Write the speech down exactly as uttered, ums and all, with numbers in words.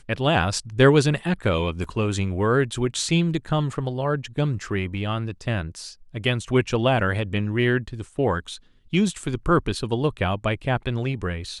At last there was an echo of the closing words, which seemed to come from a large gum tree beyond the tents, against which a ladder had been reared to the forks, used for the purpose of a lookout by Captain Leebrace.